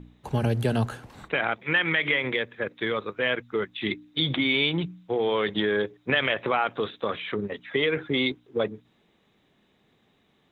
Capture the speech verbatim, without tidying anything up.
maradjanak. Tehát nem megengedhető az az erkölcsi igény, hogy nemet változtasson egy férfi, vagy